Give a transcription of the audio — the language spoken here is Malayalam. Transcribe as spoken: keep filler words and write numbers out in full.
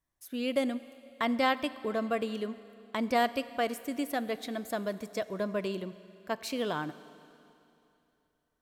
സ്വീഡനും അന്റാർട്ടിക് ഉടമ്പടിയിലും അന്റാർട്ടിക് പരിസ്ഥിതി സംരക്ഷണം സംബന്ധിച്ച ഉടമ്പടിയിലും കക്ഷികളാണ്.